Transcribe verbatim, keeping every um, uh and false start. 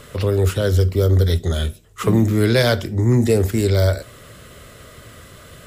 organisationsfejlzett embereknek, som du har lärt mindenféle